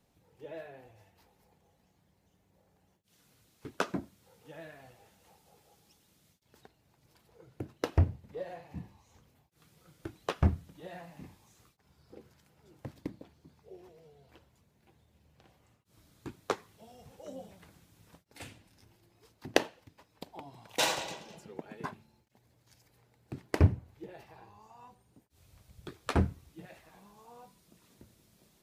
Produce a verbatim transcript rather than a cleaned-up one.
Yeah. Yeah. Yeah. Yeah.